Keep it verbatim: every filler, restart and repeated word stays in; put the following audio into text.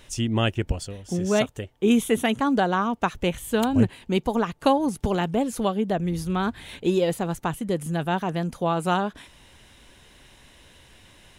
Ne manquez pas ça, c'est ouais. certain. Et c'est cinquante dollars par personne, ouais. mais pour la cause, pour la belle soirée d'amusement. Et euh, ça va se passer de dix-neuf heures à vingt-trois heures.